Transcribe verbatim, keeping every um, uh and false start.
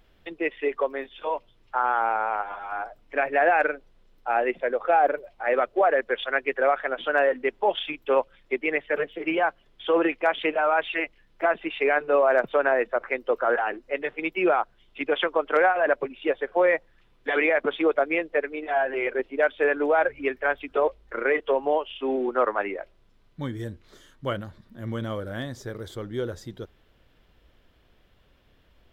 se comenzó a trasladar, a desalojar, a evacuar al personal que trabaja en la zona del depósito que tiene cervecería sobre calle Lavalle, casi llegando a la zona de Sargento Cabral. En definitiva, situación controlada, la policía se fue, la brigada de explosivos también termina de retirarse del lugar y el tránsito retomó su normalidad. Muy bien. Bueno, en buena hora, ¿eh? Se resolvió la situación.